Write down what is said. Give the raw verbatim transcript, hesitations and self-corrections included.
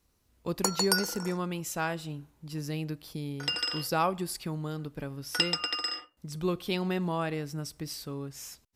Outro dia eu recebi uma mensagem dizendo que os áudios que eu mando pra você desbloqueiam memórias nas pessoas.